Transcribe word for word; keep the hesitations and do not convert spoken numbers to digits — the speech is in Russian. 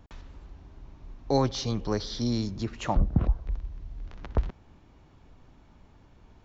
очень плохие девчонки